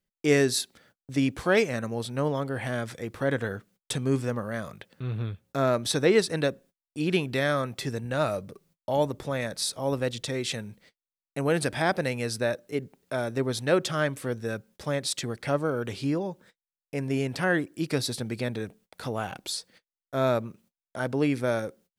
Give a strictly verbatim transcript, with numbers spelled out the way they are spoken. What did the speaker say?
is the prey animals no longer have a predator to move them around. Mm-hmm. Um, so they just end up eating down to the nub all the plants, all the vegetation. And what ends up happening is that it uh, there was no time for the plants to recover or to heal, and the entire ecosystem began to collapse. Um, I believe uh,